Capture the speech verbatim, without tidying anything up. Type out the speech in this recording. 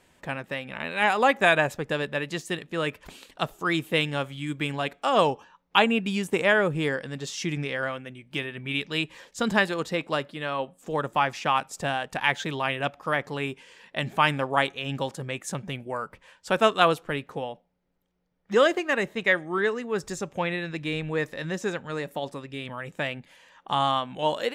kind of thing. And I, I like that aspect of it, that it just didn't feel like a free thing of you being like, oh, I need to use the arrow here, and then just shooting the arrow and then you get it immediately. Sometimes it will take like, you know, four to five shots to, to actually line it up correctly and find the right angle to make something work. So I thought that was pretty cool. The only thing that I think I really was disappointed in the game with, and this isn't really a fault of the game or anything, um, well, it,